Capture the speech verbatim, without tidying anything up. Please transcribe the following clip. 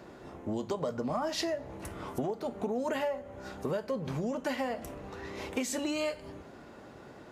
वो तो बदमाश है, वो तो क्रूर है, वह तो धूर्त है, इसलिए